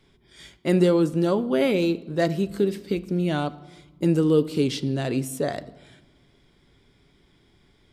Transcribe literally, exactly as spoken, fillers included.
And there was no way that he could have picked me up in the location that he said.